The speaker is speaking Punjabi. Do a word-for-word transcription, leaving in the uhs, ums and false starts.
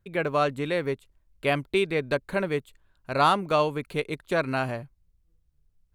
ਗੜ੍ਹਵਾਲ ਜ਼ਿਲ੍ਹੇ ਵਿੱਚ ਕੈਂਪਟੀ ਦੇ ਦੱਖਣ ਵਿੱਚ ਰਾਮ ਗਾਓਂ ਵਿਖੇ ਇੱਕ ਝਰਨਾ ਹੈ।